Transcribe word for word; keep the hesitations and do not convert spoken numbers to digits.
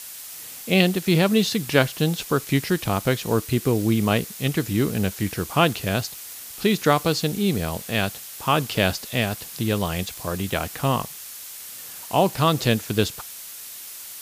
And if you have any suggestions for future topics or people we might interview in a future podcast, please drop us an email at podcast at the alliance party dot com. All content for this